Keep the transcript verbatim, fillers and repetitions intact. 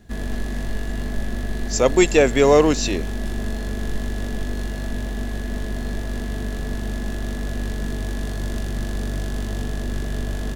События в Белоруссии.